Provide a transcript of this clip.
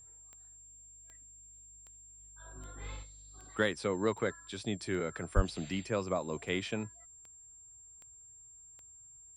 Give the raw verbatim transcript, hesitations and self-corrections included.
Great. So real quick, just need to uh, confirm some details about location.